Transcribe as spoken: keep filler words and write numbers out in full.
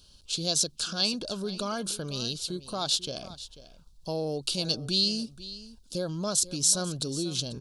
She has a kind of regard for me through Crossjay. Oh, can it be? There must be some delusion.